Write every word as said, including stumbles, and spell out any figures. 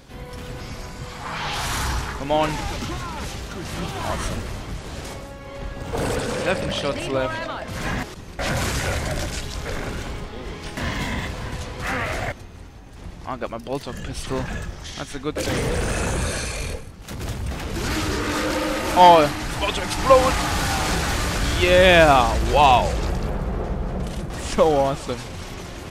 Come on. Awesome. Seven shots left. I got my Boltok pistol. That's a good thing. Oh, about to explode! Yeah! Wow! So awesome.